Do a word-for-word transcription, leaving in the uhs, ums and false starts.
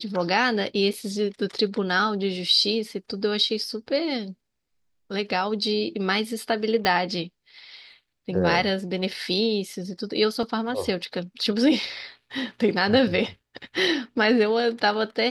advogada, e esses de- do Tribunal de Justiça e tudo eu achei super legal de mais estabilidade. Tem É. vários benefícios e tudo. E eu sou Ó. farmacêutica, tipo assim, tem nada a ver. Mas eu tava até